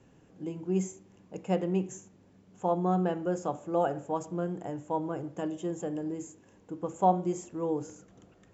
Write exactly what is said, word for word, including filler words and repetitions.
linguists academics former members of law enforcement and former intelligence analysts to perform these roles